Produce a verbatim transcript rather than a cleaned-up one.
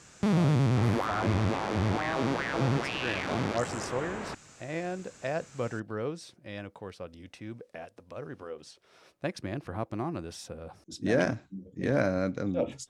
On Marson Sawyers and at Buttery Bros, and of course on YouTube at the Buttery Bros. Thanks, man, for hopping on to this. Uh, this yeah, yeah. I'm